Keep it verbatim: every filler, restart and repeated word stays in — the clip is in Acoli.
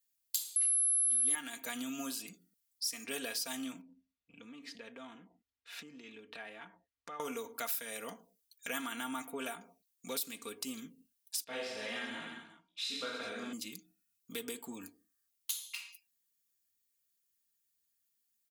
Juliana Kanyomozi, Cinderella Sanyu, Lumix Dadon, Phili Lutaya, Paulo Kafero, Rema Namakula, Bosmic Otim, Spice Diana, Shiba Kalunji, Bebe Cool.